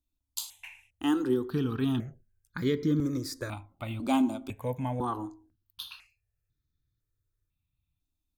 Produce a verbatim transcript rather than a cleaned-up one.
Andrew Okello Oryem aye tye minista pa Uganda pi kop ma woko.